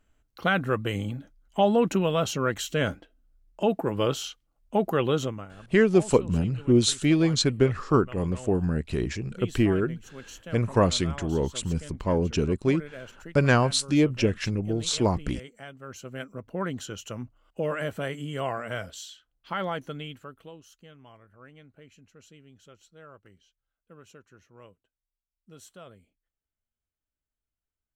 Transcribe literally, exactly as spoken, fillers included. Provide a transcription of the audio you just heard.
cladribine, although to a lesser extent. Ocrevus, ocrelizumab. Here the footman, whose feelings had been hurt on the former occasion, appeared, and crossing to Rokesmith apologetically, announced the objectionable sloppy Adverse Event Reporting System, or F A E R S. Highlight the need for close skin monitoring in patients receiving such therapies, the researchers wrote. The study,